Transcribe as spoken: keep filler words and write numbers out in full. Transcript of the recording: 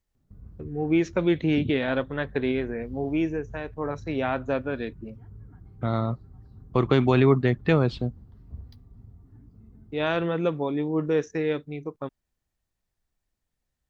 Movies का भी ठीक है यार, अपना क्रेज है मूवीज, ऐसा है थोड़ा सा याद ज्यादा रहती है। हाँ। और कोई बॉलीवुड देखते हो ऐसे? यार मतलब बॉलीवुड ऐसे अपनी तो कम।